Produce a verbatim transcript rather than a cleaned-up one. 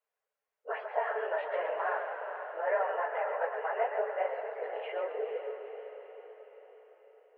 Маш сайхан нартай юм аа. Морой унаа тавихад манай цуглаас сэргэн шүү.